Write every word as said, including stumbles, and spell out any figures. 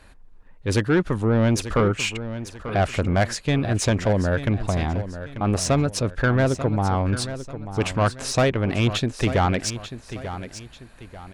is a group of ruins perched, after the Mexican and Central American plan, on the summits of pyramidal mounds which mark the site of an ancient Theogonic